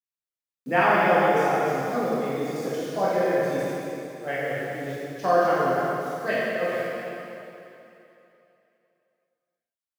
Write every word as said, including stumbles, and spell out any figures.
Now I know what's happening in front of me because it's just plug it in, it's easy, right? Like you just charge on your batteries. Great, okay.